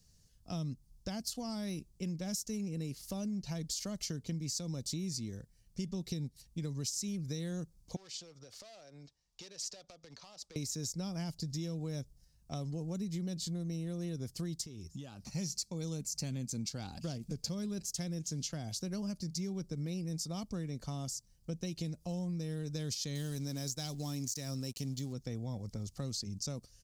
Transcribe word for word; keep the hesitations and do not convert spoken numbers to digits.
Um, that's why investing in a fund type structure can be so much easier. People can, you know, receive their portion of the fund, get a step up in cost basis, not have to deal with, uh, what, what did you mention to me earlier? The three T's. Yeah, there's toilets, tenants, and trash. Right, the toilets, tenants, and trash. They don't have to deal with the maintenance and operating costs, but they can own their, their share, and then as that winds down, they can do what they want with those proceeds. So